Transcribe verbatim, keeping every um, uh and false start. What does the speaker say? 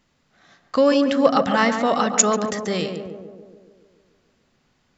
Going to apply for a job today.